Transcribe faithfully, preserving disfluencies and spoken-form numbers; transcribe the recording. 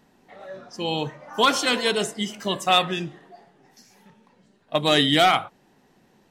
So, vorstellt ihr, dass ich Korzar bin? Aber ja.